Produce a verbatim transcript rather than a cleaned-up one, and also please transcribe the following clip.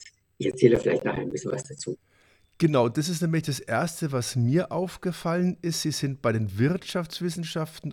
Ich erzähle vielleicht nachher ein bisschen was dazu. Genau, das ist nämlich das Erste, was mir aufgefallen ist. Sie sind bei den Wirtschaftswissenschaften